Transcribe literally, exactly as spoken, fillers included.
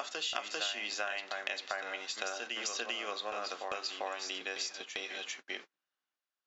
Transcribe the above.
After she, After she resigned as Prime Minister, Mister Lee was one of the first foreign leaders to pay her tribute.